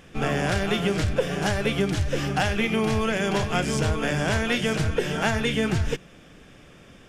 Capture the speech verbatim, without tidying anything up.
عليم عليم علي نور مؤسم عليم عليم